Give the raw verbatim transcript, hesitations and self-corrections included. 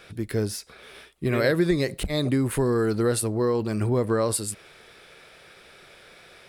because, you know, everything it can do for the rest of the world and whoever else is